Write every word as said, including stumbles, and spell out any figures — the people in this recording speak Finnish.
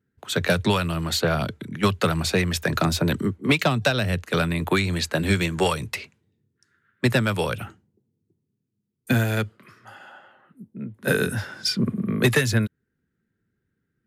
kun sä käyt luennoimassa ja juttelemassa ihmisten kanssa, niin mikä on tällä hetkellä niin kuin ihmisten hyvinvointi? Miten me voidaan? Öö, öö, miten sen